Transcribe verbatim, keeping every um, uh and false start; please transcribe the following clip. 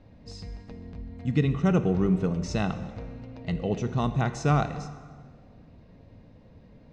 You get incredible room-filling sound and ultra-compact size.